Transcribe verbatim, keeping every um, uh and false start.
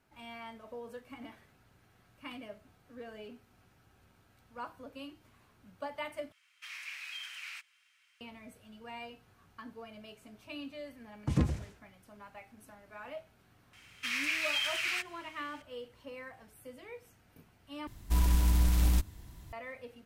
and the holes are kind of kind of really rough looking, but that's okay. Scanners anyway. I'm going to make some changes and then I'm going to have them reprinted, so I'm not that concerned about it. You are also going to want to have a pair of scissors, and better if you